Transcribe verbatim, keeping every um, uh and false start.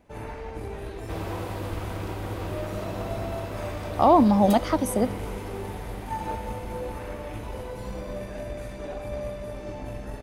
اه، ما هو متحف السادات.